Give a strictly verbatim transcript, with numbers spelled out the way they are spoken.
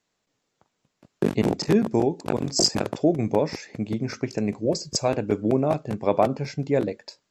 In Tilburg und 's-Hertogenbosch hingegen spricht eine große Zahl der Bewohner den brabantischen Dialekt.